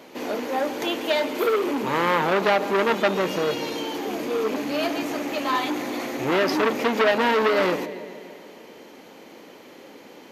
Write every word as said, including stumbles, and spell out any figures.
गलती कैसी? हाँ हो जाती है ना बंदे से। ये भी सुर्खी लाए, ये सुर्खी जो है ना ये